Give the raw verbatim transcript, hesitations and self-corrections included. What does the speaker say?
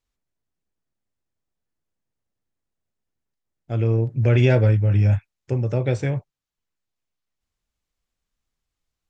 Hello. बढ़िया भाई बढ़िया। तुम बताओ कैसे हो।